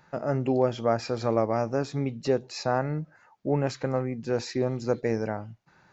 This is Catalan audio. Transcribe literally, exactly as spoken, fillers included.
En dues basses elevades mitjançant unes canalitzacions de pedra.